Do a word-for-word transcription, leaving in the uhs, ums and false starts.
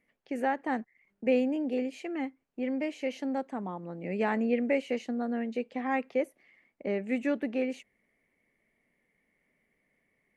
Ki zaten beynin gelişimi yirmi beş yaşında tamamlanıyor. Yani yirmi beş yaşından önceki herkes e, vücudu geliş